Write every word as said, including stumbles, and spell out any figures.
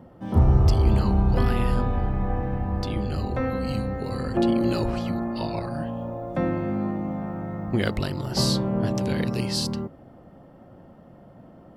Do you know who I am? Do you know who you were? Do you know who you are? We are blameless, at the very least.